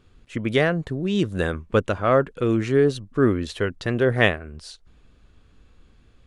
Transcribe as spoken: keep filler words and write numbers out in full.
She began to weave them, but the hard osiers bruised her tender hands.